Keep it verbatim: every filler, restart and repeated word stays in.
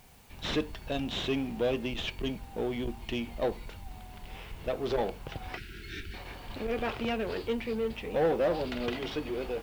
Sit and sing by the spring, O U T, out. That was all. What about the other one, Intry Mintry? Oh, that one, uh, you said you had a...